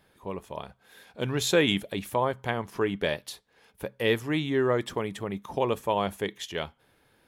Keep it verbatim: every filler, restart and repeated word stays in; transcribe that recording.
qualifier and receive a five pounds free bet for every Euro twenty twenty qualifier fixture